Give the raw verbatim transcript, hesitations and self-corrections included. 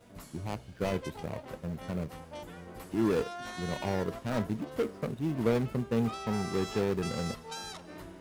You have to drive yourself and kind of do it, you know, all the time. Did you take some, did you learn some things from Richard and, and